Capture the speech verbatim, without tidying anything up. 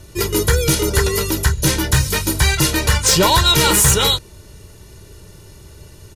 Tchau, nação!